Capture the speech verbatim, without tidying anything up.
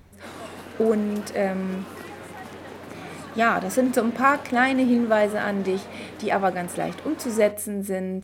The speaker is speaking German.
Und ähm, ja, das sind so ein paar kleine Hinweise an dich, die aber ganz leicht umzusetzen sind.